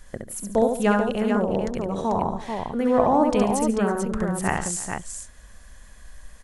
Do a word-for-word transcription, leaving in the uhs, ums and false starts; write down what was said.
both young and old, in the hall, and they were all dancing around the princess.